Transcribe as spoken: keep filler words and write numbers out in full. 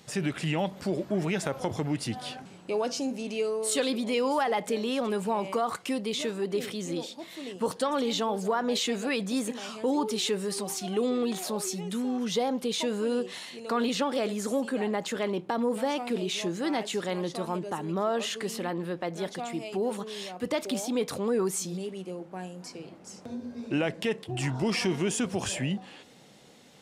C'est de clientes pour ouvrir sa propre boutique. Sur les vidéos, à la télé, on ne voit encore que des cheveux défrisés. Pourtant, les gens voient mes cheveux et disent « Oh, tes cheveux sont si longs, ils sont si doux, j'aime tes cheveux ». Quand les gens réaliseront que le naturel n'est pas mauvais, que les cheveux naturels ne te rendent pas moche, que cela ne veut pas dire que tu es pauvre, peut-être qu'ils s'y mettront eux aussi. La quête du beau cheveu se poursuit.